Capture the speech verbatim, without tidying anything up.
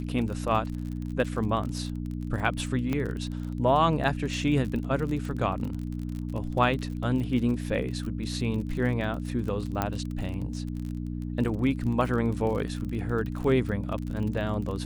came the thought that for months, perhaps for years, long after she had been utterly forgotten, a white, unheeding face would be seen peering out through those latticed panes, and a weak, muttering voice would be heard quavering up and down those